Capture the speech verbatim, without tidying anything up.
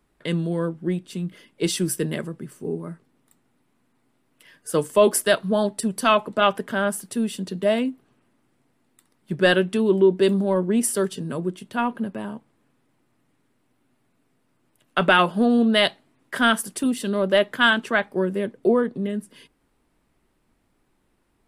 and more reaching issues than ever before. So folks that want to talk about the Constitution today, you better do a little bit more research and know what you're talking about. About whom that Constitution or that contract or that ordinance